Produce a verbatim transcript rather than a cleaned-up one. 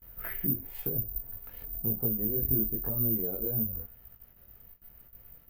skjute. Og for det skjuter kan vi gjøre.